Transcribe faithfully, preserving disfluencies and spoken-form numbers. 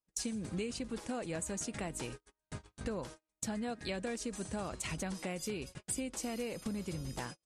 아침 네 시부터 여섯 시까지 또 저녁 여덟 시부터 자정까지 세 차례 보내드립니다.